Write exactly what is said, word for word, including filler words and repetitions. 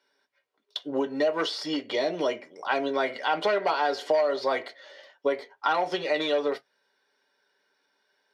would never see again. Like, I mean, like, I'm talking about as far as, like, like, I don't think any other